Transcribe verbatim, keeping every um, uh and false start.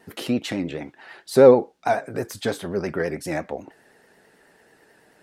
key changing. So uh, that's just a really great example.